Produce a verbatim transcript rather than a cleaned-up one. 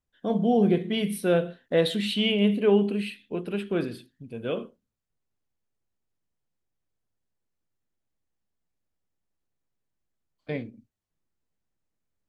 Hambúrguer, pizza, é, sushi, entre outros, outras coisas, entendeu? Sim.